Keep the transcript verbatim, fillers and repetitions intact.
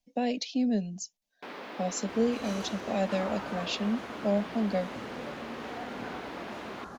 bite humans, possibly out of either aggression or hunger.